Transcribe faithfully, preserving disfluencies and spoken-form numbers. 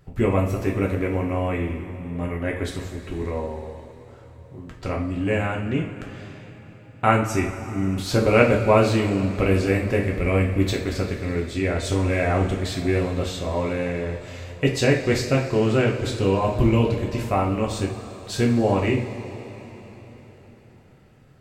più avanzata di quella che abbiamo noi, ma non è questo futuro tra mille anni. Anzi, mh, sembrerebbe quasi un presente che però in cui c'è questa tecnologia, sono le auto che si guidano da sole e c'è questa cosa, questo upload che ti fanno se, se muori,